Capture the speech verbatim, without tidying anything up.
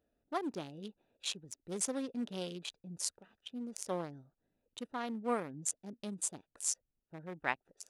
One day, she was busily engaged in scratching the soil to find worms and insects for her breakfast.